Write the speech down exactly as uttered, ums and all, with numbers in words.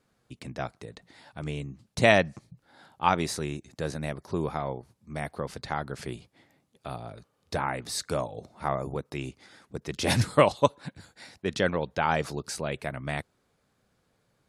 be conducted. I mean, Ted obviously doesn't have a clue how macro photography uh, dives go, how what the what the general the general dive looks like on a mac.